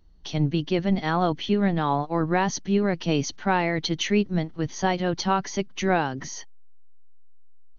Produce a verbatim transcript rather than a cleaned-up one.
can be given allopurinol or rasburicase prior to treatment with cytotoxic drugs.